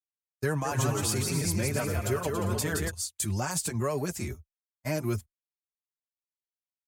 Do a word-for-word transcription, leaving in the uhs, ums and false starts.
Their modular seating is made out of durable materials to last and grow with you. And with